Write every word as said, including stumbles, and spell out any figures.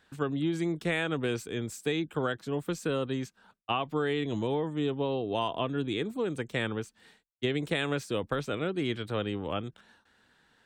from using cannabis in state correctional facilities, operating a motor vehicle while under the influence of cannabis, giving cannabis to a person under the age of twenty-one,